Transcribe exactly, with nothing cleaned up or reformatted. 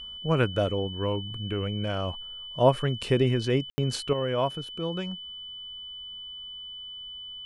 What had that old rogue been doing now? Offering Kitty his eighteen-story office building?